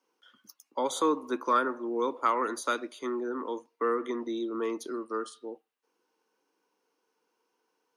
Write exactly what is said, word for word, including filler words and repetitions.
Also, the decline of the royal power inside the Kingdom of Burgundy remains irreversible.